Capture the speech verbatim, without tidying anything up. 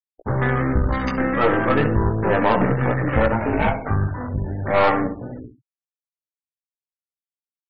Hello everybody, yeah, Martin, um,